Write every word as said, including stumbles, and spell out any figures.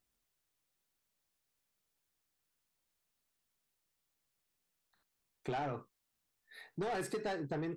Claro. No, es que ta- también